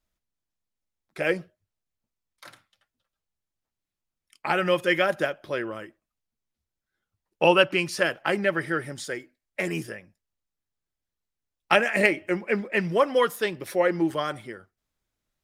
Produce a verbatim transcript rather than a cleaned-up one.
Okay? I don't know if they got that play right. All that being said, I never hear him say anything. I, hey, and, and, and one more thing before I move on here.